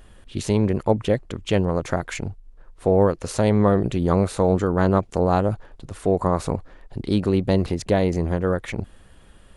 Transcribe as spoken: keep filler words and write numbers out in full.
She seemed an object of general attraction, for at the same moment a young soldier ran up the ladder to the forecastle, and eagerly bent his gaze in her direction.